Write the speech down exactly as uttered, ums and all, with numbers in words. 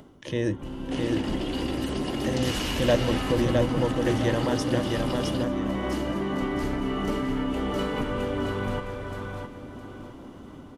que, que, eh, que el alcohol, el alcohol corrigiera más una fiera más una fiera.